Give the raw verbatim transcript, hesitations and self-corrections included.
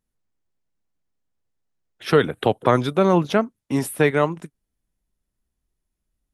Şöyle toptancıdan alacağım. Instagram'da